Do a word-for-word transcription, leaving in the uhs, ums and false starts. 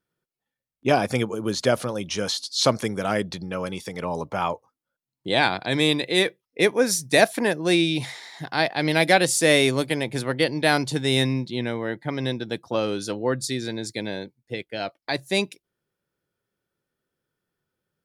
Yeah, I think it, it was definitely just something that I didn't know anything at all about. Yeah, I mean, it it was definitely, I, I mean, I got to say, looking at, because we're getting down to the end, you know, we're coming into the close. Award season is going to pick up. I think